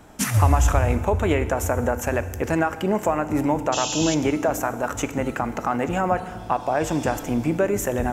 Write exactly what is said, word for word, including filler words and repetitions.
Համաշխարհային փոփը երիտասարդացել է։ Եթե նախկինում ֆանատիզմով տառապում են երիտասարդ աղջիկների կամ տղաների համար, ապա այժմ Ջասթին Բիբերի, Սելենա